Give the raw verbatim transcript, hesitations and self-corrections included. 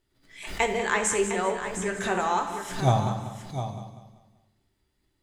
And then I say, no, you're cut off. Uh, uh.